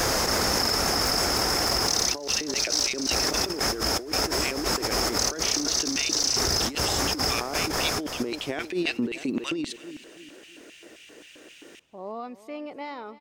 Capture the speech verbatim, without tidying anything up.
Policy, they got him coming over there, boosting him, they got impressions to make, gifts to buy, people to make happy, and they think money's... Oh, I'm seeing it now.